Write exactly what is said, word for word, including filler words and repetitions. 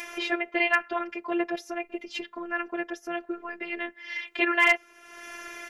riesci a mettere in atto anche con le persone che ti circondano, con le persone a cui vuoi bene, che non è